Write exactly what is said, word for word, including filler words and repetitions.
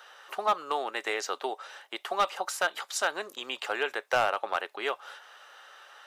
통합론에 대해서도 이 통합 협상, 협상은 이미 결렬됐다라고 말했고요.